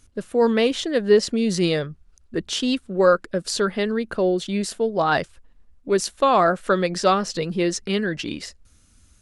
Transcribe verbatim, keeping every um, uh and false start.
The formation of this museum, the chief work of Sir Henry Cole's useful life, was far from exhausting his energies.